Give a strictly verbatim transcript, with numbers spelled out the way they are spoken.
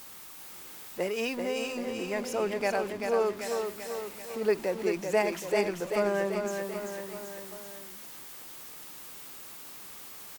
That evening, the young soldier got out the books. He looked at the exact state of the funds.